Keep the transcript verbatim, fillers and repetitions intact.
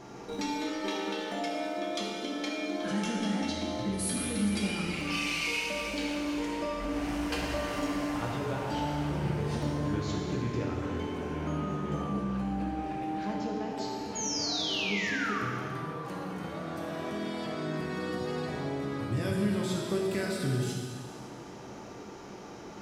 Bienvenue dans ce podcast.